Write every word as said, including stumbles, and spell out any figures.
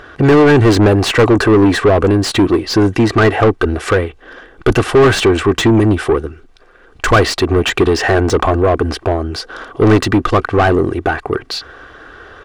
Miller and his men struggled to release Robin and Stooley so that these might help in the fray, but the Forresters were too many for them. Twice did Much get his hands upon Robin's bonds, only to be plucked violently backwards.